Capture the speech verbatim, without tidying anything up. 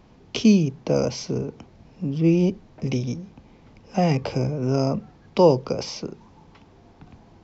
kids, really, like the dogs.